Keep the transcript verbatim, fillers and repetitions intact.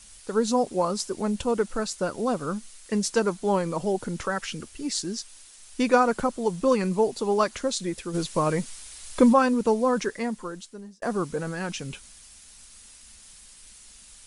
The result was that when Toda pressed that lever, instead of blowing the whole contraption to pieces, he got a couple of billion volts of electricity through his body, combined with a larger amperage than has ever been imagined.